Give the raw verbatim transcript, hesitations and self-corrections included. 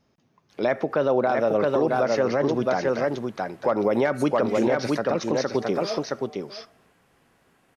L'època daurada del club va ser els anys vuitanta, quan guanyà vuit campionats estatals consecutius.